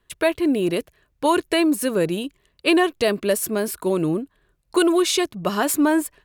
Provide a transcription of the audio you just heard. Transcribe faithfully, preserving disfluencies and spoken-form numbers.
پٮ۪ٹھٕ نیٖرِتھ پوٚر تٔمۍ زٕ ؤری اِنر ٹیمپلَس منٛز قونوٗن کُنوُہ شیتھ باہ ہَس منٛز۔